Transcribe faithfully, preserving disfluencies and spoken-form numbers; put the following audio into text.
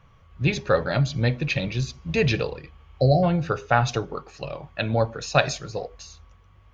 These programs make the changes digitally, allowing for faster workflow and more precise results.